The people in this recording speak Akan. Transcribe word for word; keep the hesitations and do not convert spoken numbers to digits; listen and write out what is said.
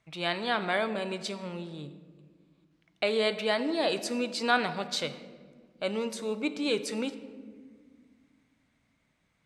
Aduane a mmarima ani gye ho yie. Ɛyɛ aduane a etumi gyina ne ho kyɛ. Ɛno nti obi di etumi